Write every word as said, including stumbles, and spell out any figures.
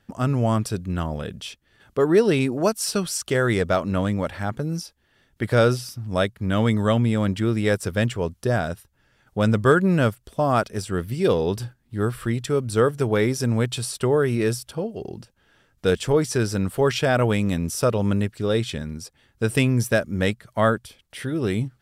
unwanted knowledge. But really, what's so scary about knowing what happens? Because, like knowing Romeo and Juliet's eventual death, when the burden of plot is revealed, you're free to observe the ways in which a story is told. The choices and foreshadowing and subtle manipulations, the things that make art truly